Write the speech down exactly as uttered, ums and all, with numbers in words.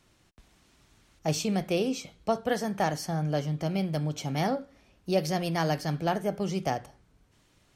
Així mateix, pot presentar-se en l'Ajuntament de Mutxamel i examinar l'exemplar dipositat.